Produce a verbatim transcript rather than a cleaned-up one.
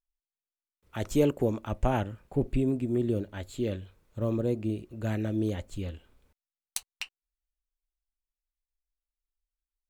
Achiel kuom apar kopim gi milion achiel romre gi gana mia achiel.